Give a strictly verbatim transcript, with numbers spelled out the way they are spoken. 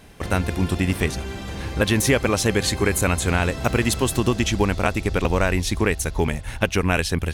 Importante punto di difesa. L'Agenzia per la Cybersicurezza Nazionale ha predisposto dodici buone pratiche per lavorare in sicurezza, come aggiornare sempre